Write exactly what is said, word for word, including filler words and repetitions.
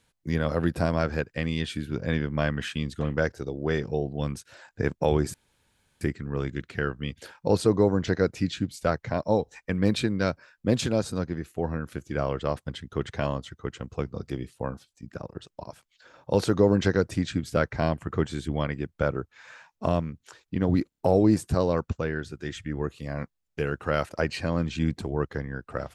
you know, every time I've had any issues with any of my machines, going back to the way old ones, they've always taken really good care of me. Also, go over and check out teach hoops dot com. Oh, and mention uh, mention us, and they'll give you four hundred fifty dollars off. Mention Coach Collins or Coach Unplugged, they'll give you four hundred fifty dollars off. Also, go over and check out teach hoops dot com for coaches who want to get better. Um, you know, we always tell our players that they should be working on their craft. I challenge you to work on your craft